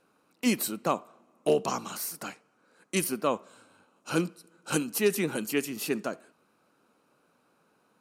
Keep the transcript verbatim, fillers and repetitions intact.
一直到奥巴马时代，一直到很很接近很接近现代，